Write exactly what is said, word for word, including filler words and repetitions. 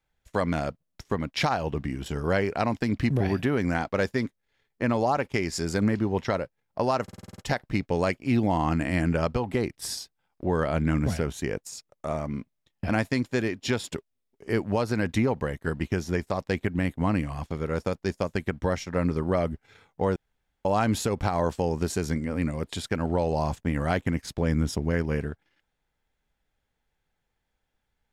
from a from a child abuser, right? I don't think people right. were doing that, but I think in a lot of cases, and maybe we'll try to, a lot of tech people like Elon and uh, Bill Gates were uh, known right. associates. Um, yeah. And I think that it just, it wasn't a deal breaker because they thought they could make money off of it. I thought they thought they could brush it under the rug, or, well, I'm so powerful, this isn't, you know, it's just going to roll off me, or I can explain this away later.